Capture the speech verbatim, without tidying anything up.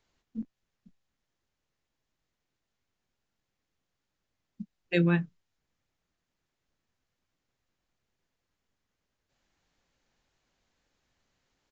Et ouais.